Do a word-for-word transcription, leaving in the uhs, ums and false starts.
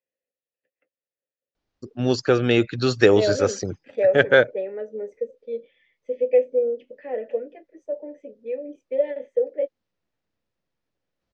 Músicas meio que dos deuses, assim. Realmente, realmente. Tem umas músicas que você fica assim, tipo, cara, como que a pessoa conseguiu inspiração pra